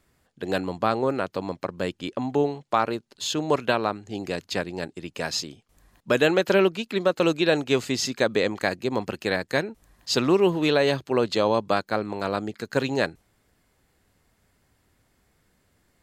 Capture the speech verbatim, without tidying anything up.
dengan membangun atau memperbaiki embung, parit, sumur dalam hingga jaringan irigasi. Badan Meteorologi, Klimatologi, dan Geofisika B M K G memperkirakan seluruh wilayah Pulau Jawa bakal mengalami kekeringan.